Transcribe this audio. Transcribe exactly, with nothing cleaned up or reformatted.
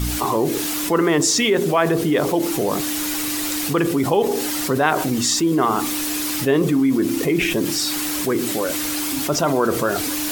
hope. What a man seeth, why doth he yet hope for? But if we hope for that we see not, then do we with patience wait for it. Let's have a word of prayer.